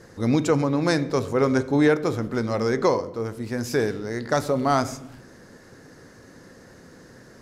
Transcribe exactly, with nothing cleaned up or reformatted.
Porque muchos monumentos fueron descubiertos en pleno Art Deco. Entonces, fíjense, el caso más